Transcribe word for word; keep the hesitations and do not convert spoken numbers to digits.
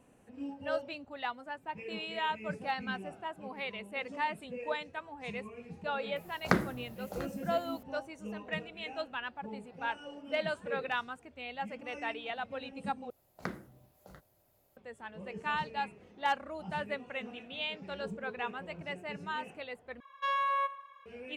Nos vinculamos a esta actividad porque además estas mujeres, cerca de cincuenta mujeres que hoy están exponiendo sus productos y sus emprendimientos, van a participar de los programas que tiene la Secretaría de la Política Pública. Artesanos de Caldas, las rutas de emprendimiento, los programas de Crecer Más que les permiten.